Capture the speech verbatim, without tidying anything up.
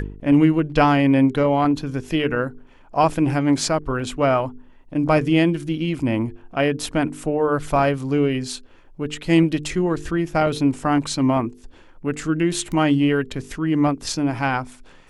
and we would dine and go on to the theater, often having supper as well, and by the end of the evening I had spent four or five louis, which came to two or three thousand francs a month, which reduced my year to three months and a half,